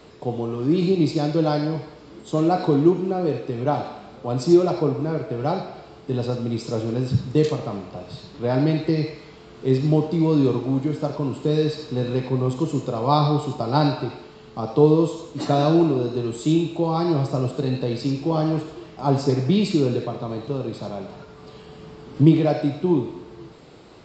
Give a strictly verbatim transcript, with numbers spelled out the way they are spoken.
como lo dije iniciando el año, son la columna vertebral, o han sido la columna vertebral de las administraciones departamentales. Realmente es motivo de orgullo estar con ustedes, les reconozco su trabajo, su talante, a todos y cada uno, desde los cinco años hasta los treinta y cinco años, al servicio del departamento de Risaralda. Mi gratitud